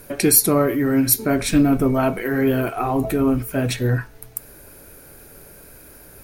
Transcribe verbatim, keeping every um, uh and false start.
To start your inspection of the lab area, I'll go and fetch her.